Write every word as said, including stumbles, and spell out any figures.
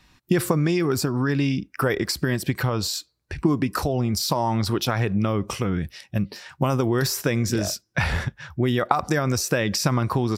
Yeah, for me, it was a really great experience because people would be calling songs which I had no clue. And one of the worst things yeah. is when you're up there on the stage, someone calls a